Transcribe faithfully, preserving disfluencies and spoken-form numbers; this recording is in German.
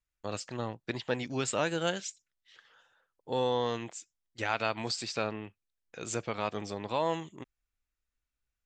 war das genau. Bin ich mal in die U S A gereist und ja, da musste ich dann separat in so einen Raum.